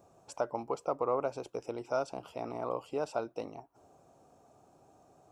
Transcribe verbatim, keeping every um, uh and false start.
Está compuesta por obras especializadas en genealogía salteña.